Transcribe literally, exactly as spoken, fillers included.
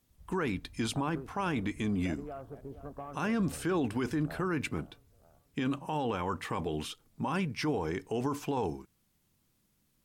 Great is my pride in you. I am filled with encouragement. In all our troubles, my joy overflows.